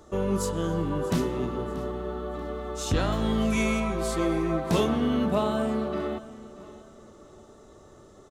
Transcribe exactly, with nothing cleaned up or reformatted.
像一首澎湃